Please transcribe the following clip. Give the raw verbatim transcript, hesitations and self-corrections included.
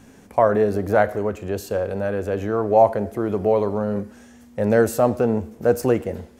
part is exactly what you just said, and that is as you're walking through the boiler room and there's something that's leaking,